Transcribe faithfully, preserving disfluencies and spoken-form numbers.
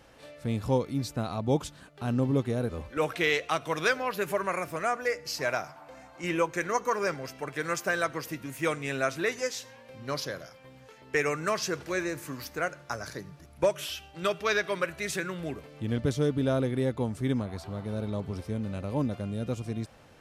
Feijóo insta a Vox a no bloquear esto. Lo que acordemos de forma razonable se hará. Y lo que no acordemos porque no está en la Constitución ni en las leyes, no se hará. Pero no se puede frustrar a la gente. Vox no puede convertirse en un muro. Y en el P S O E, Pilar Alegría confirma que se va a quedar en la oposición en Aragón. La candidata socialista